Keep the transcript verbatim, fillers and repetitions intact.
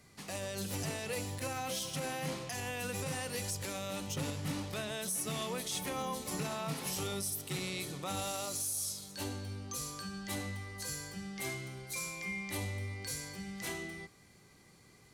Elferyk klaszcze, Elferyk skacze, wesołych świąt dla wszystkich was.